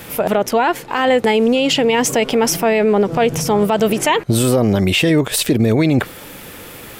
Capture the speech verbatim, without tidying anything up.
Wrocław, ale najmniejsze miasto, jakie ma swoje Monopoly, to są Wadowice. Zuzanna Misiejuk z firmy Winning